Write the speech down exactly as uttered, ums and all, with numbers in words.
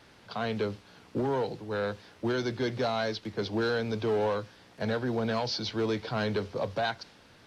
kind of world where we're the good guys because we're in the door and everyone else is really kind of a back